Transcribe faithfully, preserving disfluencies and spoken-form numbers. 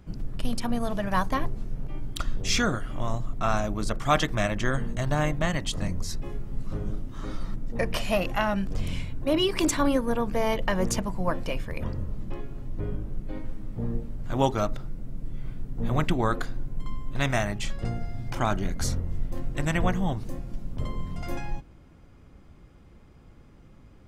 Can you tell me a little bit about that? Sure. Well, I was a project manager, and I managed things. Okay, um, maybe you can tell me a little bit of a typical work day for you. I woke up, I went to work, and I managed projects, and then I went home.